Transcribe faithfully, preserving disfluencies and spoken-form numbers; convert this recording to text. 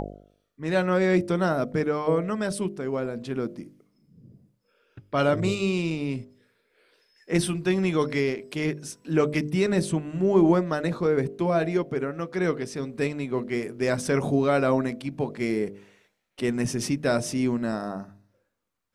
Mirá, no había visto nada, pero no me asusta igual Ancelotti. Para mí es un técnico que, que lo que tiene es un muy buen manejo de vestuario, pero no creo que sea un técnico que de hacer jugar a un equipo que, que necesita así una,